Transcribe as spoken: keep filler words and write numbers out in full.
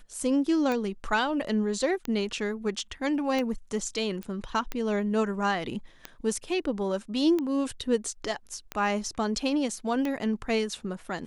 singularly proud and reserved nature, which turned away with disdain from popular notoriety, was capable of being moved to its depths by spontaneous wonder and praise from a friend.